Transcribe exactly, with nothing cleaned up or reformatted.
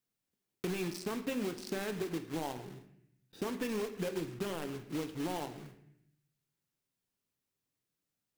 It means something was said that was wrong. Something that was done was wrong.